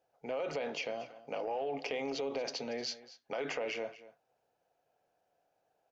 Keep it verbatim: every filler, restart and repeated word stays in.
No adventure, no old kings or destinies, no treasure.